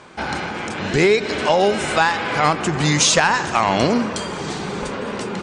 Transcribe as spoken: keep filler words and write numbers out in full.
Big old fat contribution on